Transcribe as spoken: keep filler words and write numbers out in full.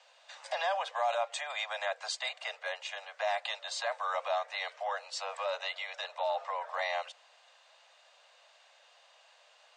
And that was brought up, too, even at the state convention back in December about the importance of uh, the youth-involved programs.